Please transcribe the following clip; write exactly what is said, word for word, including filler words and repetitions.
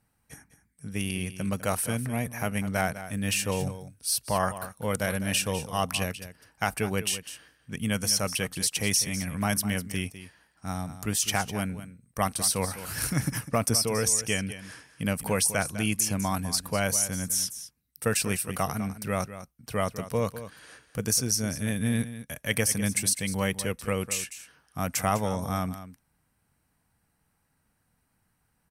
the the MacGuffin, right? Having that initial spark or that initial object after which the, you know the subject is chasing, and it reminds me of the um, Bruce Chatwin Brontosaur Brontosaurus skin. You know, of course, that leads him on his quest, and it's virtually forgotten throughout throughout the book. But this is, a, an, I guess, an interesting way to approach uh, travel. Um,